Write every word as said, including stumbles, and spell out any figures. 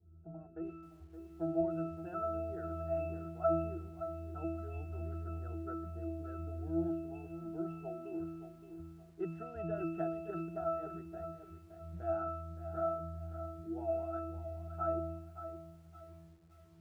For more than seventy years, anglers like you help build the Roostertail's reputation as the world's most versatile lure. It truly does catch just about everything: bass, trout, walleye, pike,